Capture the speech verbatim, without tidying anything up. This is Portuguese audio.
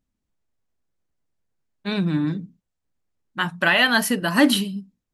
Uhum. Na praia, na cidade?